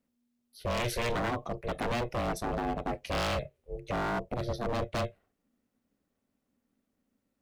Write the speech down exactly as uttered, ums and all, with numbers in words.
Sí, sí, no, completamente. O sea, la verdad que yo precisamente